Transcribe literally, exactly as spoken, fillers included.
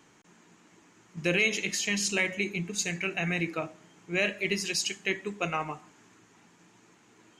The range extends slightly into Central America, where it is restricted to Panama.